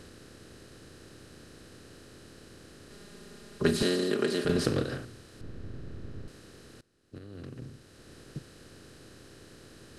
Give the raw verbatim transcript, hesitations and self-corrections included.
微积微积分什么的。